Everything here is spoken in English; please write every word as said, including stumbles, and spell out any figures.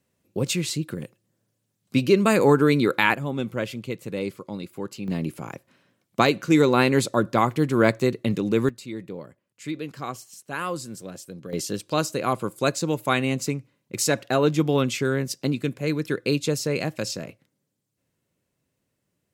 What's your secret? Begin by ordering your at-home impression kit today for only fourteen ninety-five dollars. Bite Clear aligners are doctor-directed and delivered to your door. Treatment costs thousands less than braces, plus they offer flexible financing, accept eligible insurance, and you can pay with your H S A F S A.